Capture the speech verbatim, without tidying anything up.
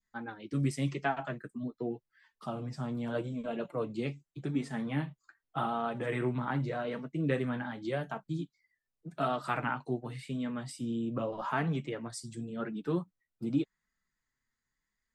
Nah, itu biasanya kita akan ketemu tuh. Kalau misalnya lagi nggak ada project, itu biasanya uh, dari rumah aja. Yang penting dari mana aja, tapi uh, karena aku posisinya masih bawahan gitu ya, masih junior gitu, jadi